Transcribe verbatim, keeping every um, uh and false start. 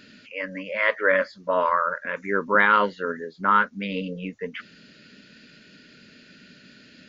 in the address bar of your browser does not mean you can